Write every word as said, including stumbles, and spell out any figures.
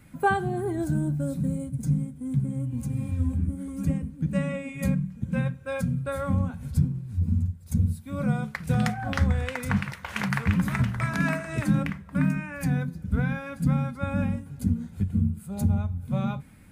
Scoot up, top away.